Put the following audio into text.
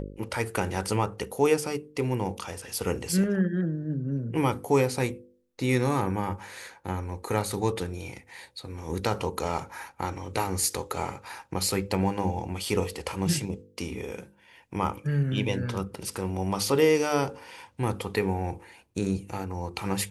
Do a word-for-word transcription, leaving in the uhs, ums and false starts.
体育館に集まって高野祭ってものを開催するんですよね。うんうんうんまあ、高野祭っていうのは、まあ、あの、クラスごとに、その歌とか、あの、ダンスとか、まあそういったものを、まあ、披露して楽うん。しむっていう、まあ、うんイベントだっうんたんですけども、まあそれが、まあとてもいい、あの、楽し